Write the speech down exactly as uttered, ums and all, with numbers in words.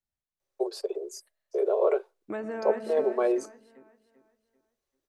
Pô, isso aí, isso aí é da hora. Mas eu Top acho, mesmo, mas